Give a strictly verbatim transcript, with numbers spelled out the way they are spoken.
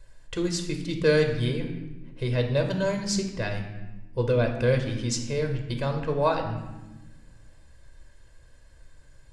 To his fifty-third year, he had never known a sick day, although at thirty his hair had begun to whiten.